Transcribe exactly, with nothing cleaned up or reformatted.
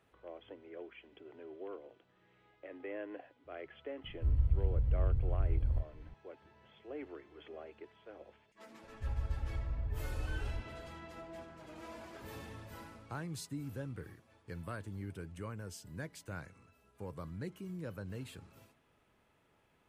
crossing the ocean to the New World, and then, by extension, throw a dark light on what slavery was like itself. I'm Steve Ember, inviting you to join us next time for The Making of a Nation.